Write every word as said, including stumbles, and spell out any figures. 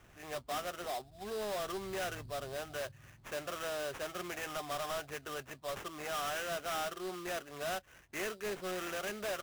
நீங்க பாக்குறதுக்கு அவ்வளோ அருமையா இருக்கு பாருங்க. இந்த சென்டர் சென்டர் மீடியன்ல மரம் செட்டு வச்சு பசுமையா அழகா அருமையா இருக்குங்க. இயற்கை சூழல் நிறைந்த